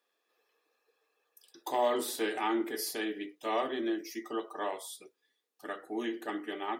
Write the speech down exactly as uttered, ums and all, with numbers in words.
Colse anche sei vittorie nel ciclocross, tra cui il campionato